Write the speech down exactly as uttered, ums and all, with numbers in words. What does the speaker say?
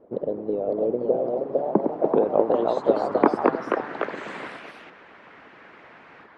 And the uh, loading bar. Good, I'll just stop.